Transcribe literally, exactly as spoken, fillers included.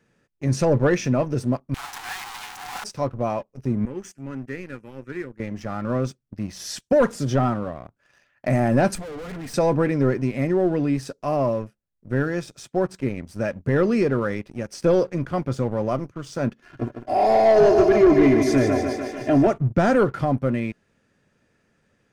in celebration of this month, let's talk about the most mundane of all video game genres, the sports genre. And that's where we're going to be celebrating the, the annual release of various sports games that barely iterate, yet still encompass over eleven percent of all of the video game sales. And what better company